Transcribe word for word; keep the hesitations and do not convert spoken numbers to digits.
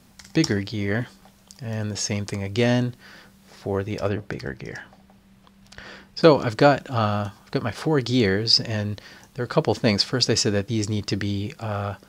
bigger gear, and the same thing again for the other bigger gear. So I've got uh, I've got my four gears, and there are a couple things. First, I said that these need to be uh,